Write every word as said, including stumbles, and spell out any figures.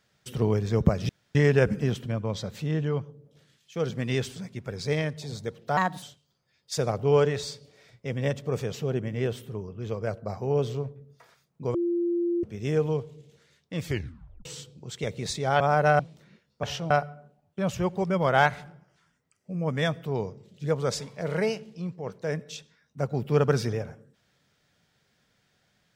Ministro Eliseu Padilha, ministro Mendonça Filho, senhores ministros aqui presentes, deputados, senadores, eminente professor e ministro Luiz Alberto Barroso, governador Perillo, enfim, os que aqui se acham para, para, penso eu, comemorar um momento, digamos assim, re-importante da cultura brasileira.